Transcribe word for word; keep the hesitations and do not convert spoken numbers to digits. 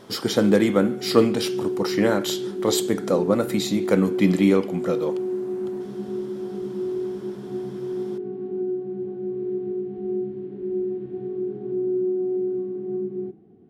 Els que se'n deriven són desproporcionats respecte al benefici que n'obtindria el comprador.